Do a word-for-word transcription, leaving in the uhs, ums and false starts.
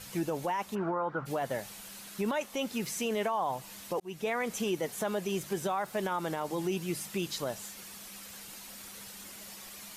through the wacky world of weather. You might think you've seen it all, but we guarantee that some of these bizarre phenomena will leave you speechless.